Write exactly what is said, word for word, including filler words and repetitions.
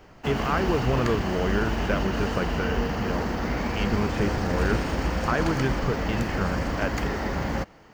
If I was one of those lawyers that was just like the, you know, ambulance chasing lawyers, I would just put insurance at